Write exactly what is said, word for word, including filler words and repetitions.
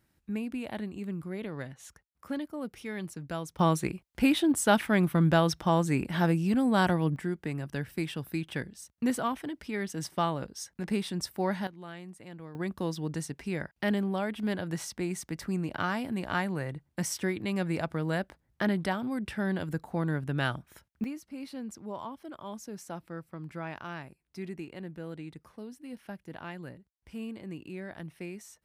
may be at an even greater risk. Clinical appearance of Bell's palsy. Patients suffering from Bell's palsy have a unilateral drooping of their facial features. This often appears as follows. The patient's forehead lines and or wrinkles will disappear. An enlargement of the space between the eye and the eyelid, a straightening of the upper lip, and a downward turn of the corner of the mouth. These patients will often also suffer from dry eye due to the inability to close the affected eyelid, pain in the ear and face,